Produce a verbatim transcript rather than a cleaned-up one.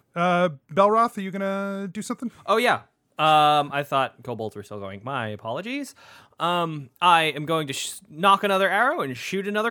Uh, Belroth, are you going to do something? Oh, yeah. Um, I thought kobolds were still going. My apologies. Um, I am going to sh- knock another arrow and shoot another